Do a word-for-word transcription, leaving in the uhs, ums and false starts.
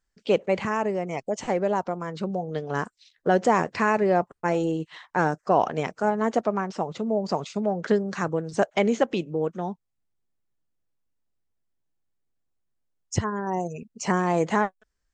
เกตไปท่าเรือเนี่ยก็ใช้เวลาประมาณชั่วโมงหนึ่งละแล้วจากท่าเรือไปเอ่อเกาะเนี่ยก็น่าจะประมาณสองชั่วโมงสองชั่วโมงครึ่งค่ะบนอันนี้สปีดโบ๊ทเนาะใช่ใช่ถ้า